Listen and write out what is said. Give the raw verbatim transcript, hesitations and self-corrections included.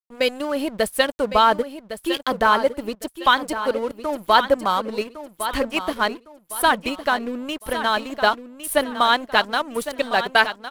ਮੈਨੂੰ ਇਹ ਦੱਸਣ ਤੋਂ ਬਾਅਦ ਕੀ ਅਦਾਲਤ ਵਿੱਚ ਪੰਜ ਕਰੋੜ ਤੋਂ ਵੱਧ ਮਾਮਲੇ ਸਥਗਿਤ ਹਨ, ਸਾਡੀ ਕਾਨੂੰਨੀ ਪ੍ਰਣਾਲੀ ਦਾ ਸਨਮਾਨ ਕਰਨਾ ਮੁਸ਼ਕਲ ਲੱਗਦਾ ਹੈ।